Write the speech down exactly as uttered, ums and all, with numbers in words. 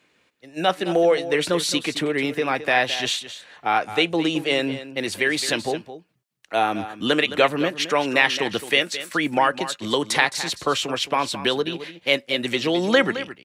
Nothing, Nothing more. more. There's no there's secret no to it or anything like that. It's just uh, they believe in, and it's very simple. Um, um, limited, limited government, strong, strong national defense, defense, free markets, markets low taxes, personal responsibility, and individual liberty. liberty.